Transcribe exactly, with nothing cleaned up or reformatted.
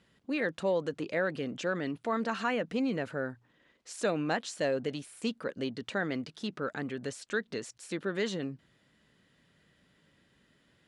We are told that the arrogant German formed a high opinion of her, so much so that he secretly determined to keep her under the strictest supervision.